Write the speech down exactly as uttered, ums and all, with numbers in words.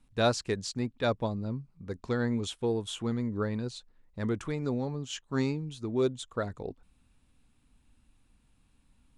Dusk had sneaked up on them. The clearing was full of swimming grayness, and between the woman's screams the woods crackled.